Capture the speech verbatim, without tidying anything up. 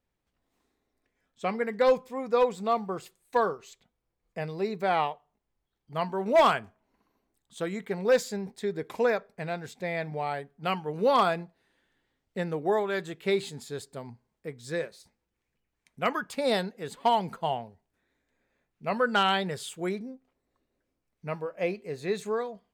So I'm going to go through those numbers first and leave out number one. So you can listen to the clip and understand why number one in the world education system exists. Number ten is Hong Kong. Number nine is Sweden. Number eight is Israel.